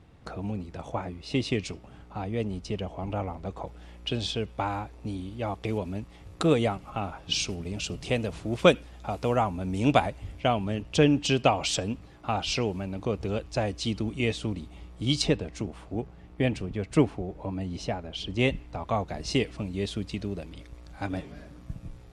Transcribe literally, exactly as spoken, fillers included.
渴慕你的话语。谢谢主啊！愿你借着黄长老的口，真是把你要给我们各样啊属灵属天的福分啊，都让我们明白，让我们真知道神啊，使我们能够得在基督耶稣里一切的祝福。愿主就祝福我们以下的时间，祷告感谢，奉耶稣基督的名，阿们。